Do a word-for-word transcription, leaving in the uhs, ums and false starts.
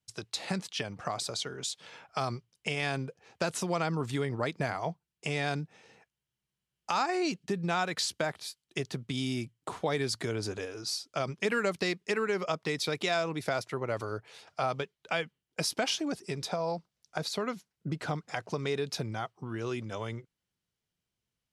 the tenth gen processors. Um, and that's the one I'm reviewing right now. And I did not expect it to be quite as good as it is. Um, iterative update, iterative updates are like, yeah, it'll be faster, whatever. Uh, but I, especially with Intel, I've sort of become acclimated to not really knowing